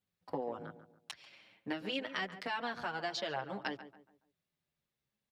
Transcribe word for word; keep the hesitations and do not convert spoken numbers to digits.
קורונה. נבין עד כמה החרדה שלנו על